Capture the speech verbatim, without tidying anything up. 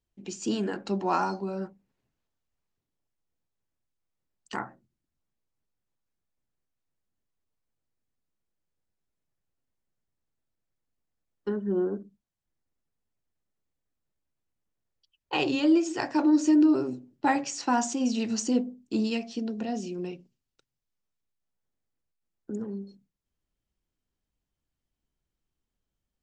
Piscina, toboágua. Tá. Uhum. É, e eles acabam sendo parques fáceis de você ir aqui no Brasil, né? Não.